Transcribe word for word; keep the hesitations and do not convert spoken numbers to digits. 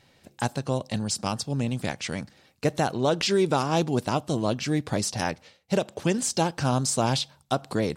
ethical, and responsible manufacturing. Get that luxury vibe without the luxury price tag. Hit up quince.com slash upgrade